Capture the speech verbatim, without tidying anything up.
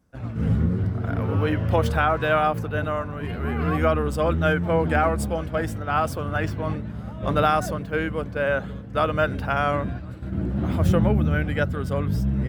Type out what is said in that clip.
Uh, we pushed hard there after dinner and we, we, we got a result. Now poor Garrett spun twice in the last one and I spun on the last one too, but uh, a lot of Milton Tower, I'm sure I'm over the moon to get the results.